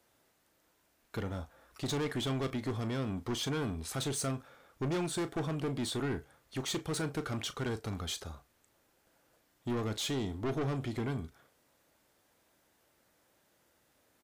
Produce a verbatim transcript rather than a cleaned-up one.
그러나 기존의 규정과 비교하면 부시는 사실상 음영수에 포함된 비소를 육십 퍼센트 감축하려 했던 것이다. 이와 같이 모호한 비교는